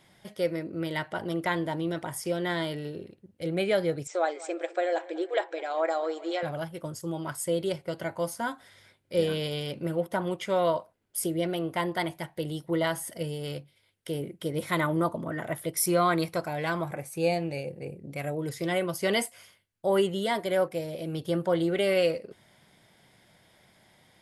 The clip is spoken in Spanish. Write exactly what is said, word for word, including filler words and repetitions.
Es que me, me la pa- me encanta, a mí me apasiona el, el medio audiovisual. Siempre fueron las películas, pero ahora hoy día la verdad es que consumo más series que otra cosa. Ya. Eh, me gusta mucho, si bien me encantan estas películas eh, que, que dejan a uno como la reflexión y esto que hablábamos recién de, de, de revolucionar emociones, hoy día creo que en mi tiempo libre